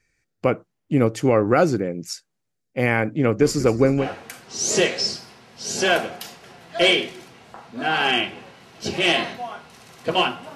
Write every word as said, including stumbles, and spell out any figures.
but, you know, to our residents. And, you know, this is a win-win. Six, seven, eight, nine, ten. Come on.